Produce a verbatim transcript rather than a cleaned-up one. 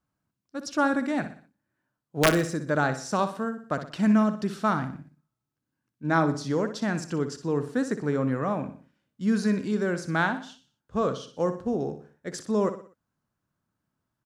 Let's try it again. What is it that I suffer but cannot define? Now it's your chance to explore physically on your own. Using either smash, push, or pull, explore